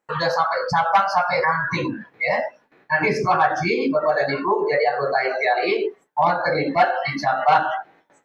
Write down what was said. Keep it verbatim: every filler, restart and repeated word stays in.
sudah sampai cabang sampai ranting, ya. Nanti setelah haji, Bapak dan Ibu menjadi anggota I T I, mohon terlibat di cabang